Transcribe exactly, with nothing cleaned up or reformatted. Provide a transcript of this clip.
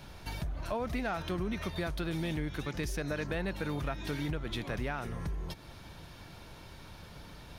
Ho ordinato l'unico piatto del menù che potesse andare bene per un rattolino vegetariano.